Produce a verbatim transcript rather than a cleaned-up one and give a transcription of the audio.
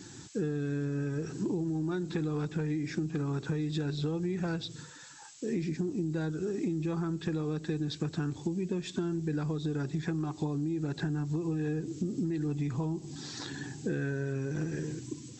عموما تلاوت‌های ایشون تلاوت‌های جذابی هست. ایشون در اینجا هم تلاوت نسبتاً خوبی داشتن به لحاظ ردیف مقامی و تنوع ملودی ها.